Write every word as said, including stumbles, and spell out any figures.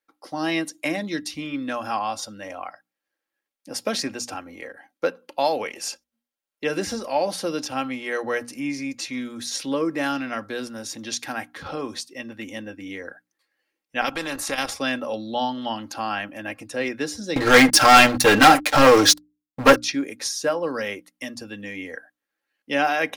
clients and your team know how awesome they are, especially this time of year, but always. You know, this is also the time of year where it's easy to slow down in our business and just kind of coast into the end of the year. You know, I've been in SaaS land a long, long time, and I can tell you this is a great time to not coast, but to accelerate into the new year. Yeah, I,